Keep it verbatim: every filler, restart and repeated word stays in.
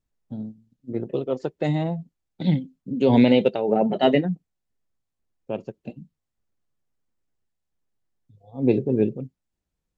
हम्म, बिल्कुल कर सकते हैं। जो हमें नहीं पता होगा आप बता देना। कर सकते हैं। हाँ बिल्कुल बिल्कुल।